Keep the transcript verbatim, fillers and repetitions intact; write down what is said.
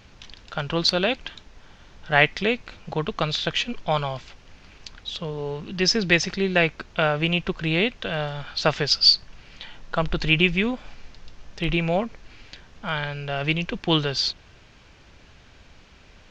Control select, right click, go to construction on off. So this is basically like uh, we need to create uh, surfaces. Come to three D view, three D mode, and uh, we need to pull this.